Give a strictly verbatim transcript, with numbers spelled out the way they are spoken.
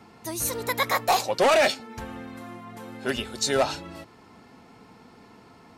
と一緒に戦って。断れ。不義不忠は